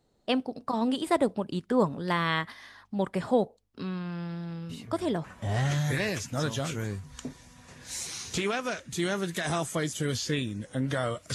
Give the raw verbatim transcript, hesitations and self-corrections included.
Em cũng có nghĩ ra được một ý tưởng là một cái hộp ừm, có thể là It is, not a joke. Do you ever do you ever get halfway through a scene and go,